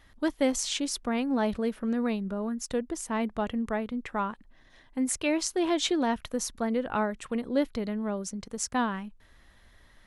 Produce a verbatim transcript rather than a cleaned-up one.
With this, she sprang lightly from the rainbow and stood beside Button-Bright and Trot, and scarcely had she left the splendid arch when it lifted and rose into the sky.